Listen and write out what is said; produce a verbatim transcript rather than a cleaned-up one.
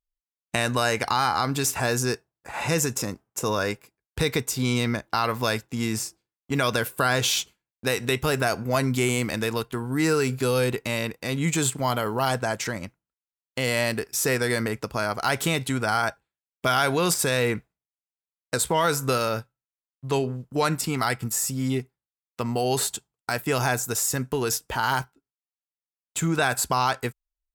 And like, I, I'm just hesit hesitant to like pick a team out of like these, you know, they're fresh. They they played that one game and they looked really good. And, and you just want to ride that train and say they're going to make the playoff. I can't do that. But I will say, as far as the the one team I can see the most, I feel has the simplest path to that spot, if